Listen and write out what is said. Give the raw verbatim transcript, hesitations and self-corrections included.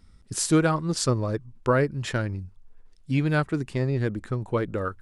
It stood out in the sunlight, bright and shining, even after the canyon had become quite dark.